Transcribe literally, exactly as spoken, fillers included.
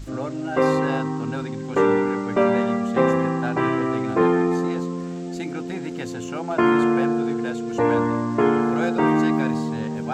Fronnas, το νέο Διοικητικό Συμβούλιο που εκτελεί είκοσι έξι Τετάρτη, τότε έγιναν ευελιξίες, συγκροτήθηκε σε σώμα της πέμπτου δύο χιλιάδες είκοσι πέντε. Πρόεδρο της